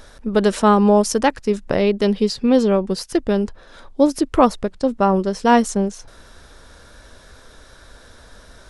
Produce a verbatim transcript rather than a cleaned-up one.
But a far more seductive bait than his miserable stipend was the prospect of boundless license.